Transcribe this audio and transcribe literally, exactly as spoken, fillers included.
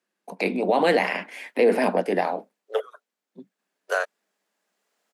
Có kiểu như quá mới lạ để mình phải học lại từ đầu. Đúng rồi. Rồi.